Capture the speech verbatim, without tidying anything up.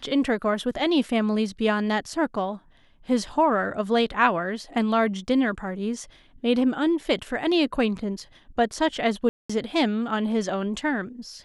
intercourse with any families beyond that circle. His horror of late hours and large dinner parties made him unfit for any acquaintance but such as would visit him on his own terms.